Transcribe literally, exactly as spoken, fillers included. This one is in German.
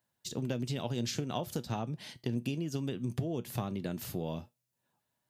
um damit die auch ihren schönen Auftritt haben, dann gehen die so mit dem Boot, fahren die dann vor.